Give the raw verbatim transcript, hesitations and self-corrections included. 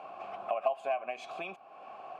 Oh, it helps to have a nice clean